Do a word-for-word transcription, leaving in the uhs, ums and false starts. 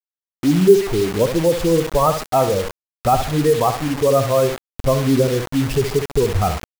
উল্লেখ্য, গত বছর পাঁচ আগস্ট কাশ্মীরে বাতিল করা হয় সংবিধানের তিনশো সত্তর ধারা।